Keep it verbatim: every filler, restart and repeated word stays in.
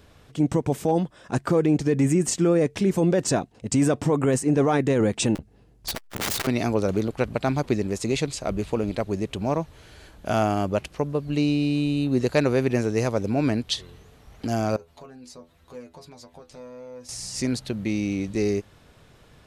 In proper form, according to the deceased lawyer Cliff Ombeta, it is a progress in the right direction. So, so many angles are being looked at, but I'm happy with the investigations. I'll be following it up with it tomorrow. Uh, but probably with the kind of evidence that they have at the moment, uh, Collins of, uh, Cosmas Okota seems to be the